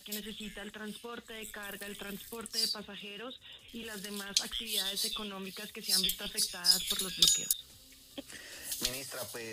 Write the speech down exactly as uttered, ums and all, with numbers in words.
que necesita el transporte de carga, el transporte de pasajeros y las demás actividades económicas que se han visto afectadas por los bloqueos. Ministra, pues